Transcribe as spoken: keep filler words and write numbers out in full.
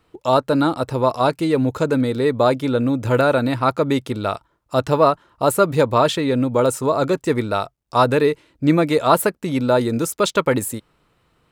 ಆತನ ಅಥವಾ ಆಕೆಯ ಮುಖದ ಮೇಲೆ ಬಾಗಿಲನ್ನು ಧಡಾರನೆ ಹಾಕಬೇಕಿಲ್ಲ ಅಥವಾ ಅಸಭ್ಯ ಭಾಷೆಯನ್ನು ಬಳಸುವ ಅಗತ್ಯವಿಲ್ಲ, ಆದರೆ ನಿಮಗೆ ಆಸಕ್ತಿಯಿಲ್ಲ ಎಂದು ಸ್ಪಷ್ಟಪಡಿಸಿ.